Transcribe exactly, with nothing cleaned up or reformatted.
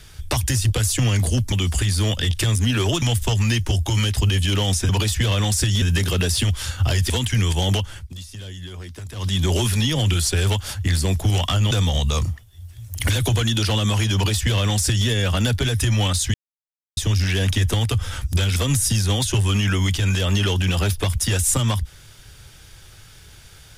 Participation à un groupe de prison et quinze mille euros. Formé pour commettre des violences et Bressuire a lancé hier des dégradations a été vingt-huit novembre. D'ici là, il leur est interdit de revenir en Deux-Sèvres. Ils encourent un an d'amende. La compagnie de gendarmerie de Bressuire a lancé hier un appel à témoins suite à une situation jugée inquiétante d'un vingt-six ans survenu le week-end dernier lors d'une rave party à Saint-Martin.